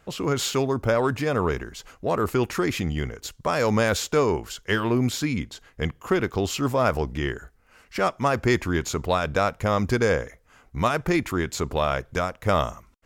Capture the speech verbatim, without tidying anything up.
Also has solar power generators, water filtration units, biomass stoves, heirloom seeds, and critical survival gear. Shop my patriot supply dot com today. my patriot supply dot com.